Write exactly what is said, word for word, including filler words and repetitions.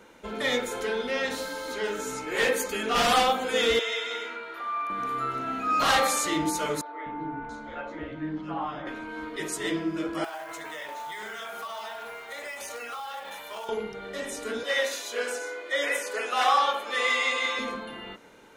It's delicious, it's lovely. Life seems so sweet, that we live life. It's in the bag to get unified. It is delightful, it's delicious, it's lovely.